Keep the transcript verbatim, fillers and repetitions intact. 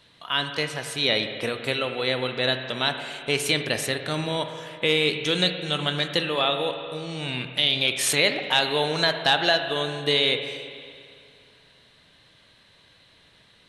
Antes hacía y creo que lo voy a volver a tomar, es siempre hacer como, eh, yo ne- normalmente lo hago un- en Excel, hago una tabla donde